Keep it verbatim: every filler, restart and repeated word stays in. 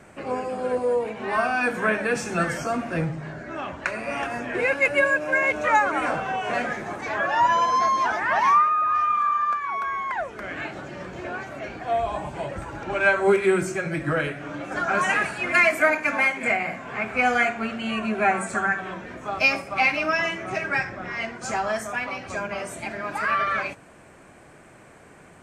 Oh, live rendition of something. And you can do a great job. Thank you. Oh, whatever we do is going to be great. So why don't you guys recommend it? I feel like we need you guys to recommend. If anyone could recommend Jealous by Nick Jonas, everyone's going to have a great